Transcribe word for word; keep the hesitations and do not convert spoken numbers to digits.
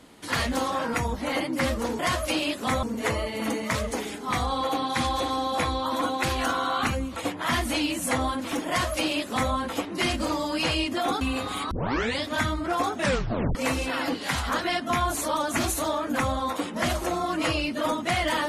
انارو هنده و رفیقانه آی عزیزان رفیقان بگویید غم را بگویید همه با ساز و سرنا بخونید و برد